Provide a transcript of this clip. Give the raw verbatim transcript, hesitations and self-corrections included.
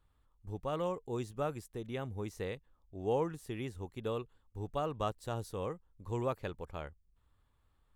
ভূপালৰ Aishbagh stadium হৈছে world series hockey দল ভূপাল বাদশ্বাহ্ছৰ ঘৰুৱা খেলপথাৰ।